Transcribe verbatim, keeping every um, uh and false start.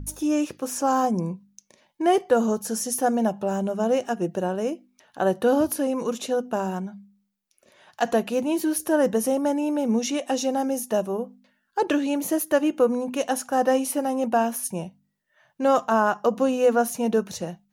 jejich poslání. Ne toho, co si sami naplánovali a vybrali, ale toho, co jim určil Pán. A tak jedni zůstali bezejmennými muži a ženami z davu a druhým se staví pomníky a skládají se na ně básně. No a obojí je vlastně dobře.